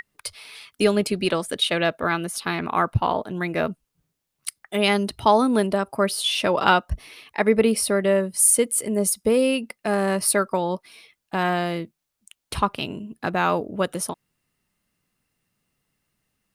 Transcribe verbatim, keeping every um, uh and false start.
The only two Beatles that showed up around this time are Paul and Ringo. And Paul and Linda, of course, show up. Everybody sort of sits in this big uh, circle uh, talking about what this all